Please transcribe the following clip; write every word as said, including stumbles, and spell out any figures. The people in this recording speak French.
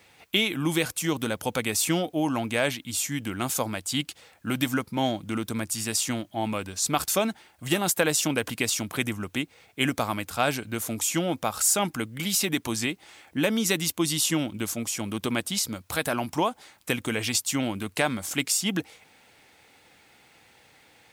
et l'ouverture de la propagation au langage issu de l'informatique, le développement de l'automatisation en mode smartphone via l'installation d'applications prédéveloppées et le paramétrage de fonctions par simple glisser-déposer, la mise à disposition de fonctions d'automatisme prêtes à l'emploi, telles que la gestion de cams flexibles,